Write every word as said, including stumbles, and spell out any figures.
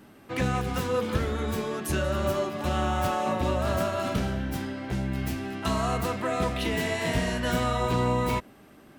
Got the brutal power of a broken home.